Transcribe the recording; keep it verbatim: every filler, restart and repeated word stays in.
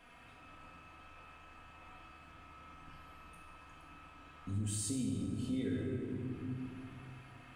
You see, hear,